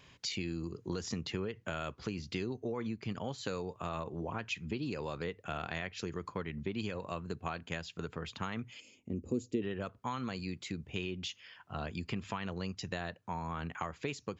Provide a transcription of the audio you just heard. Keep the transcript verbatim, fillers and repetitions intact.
to listen to it, uh, please do. Or you can also uh, watch video of it. Uh, I actually recorded video of the podcast for the first time and posted it up on my YouTube page. Uh, you can find a link to that on our Facebook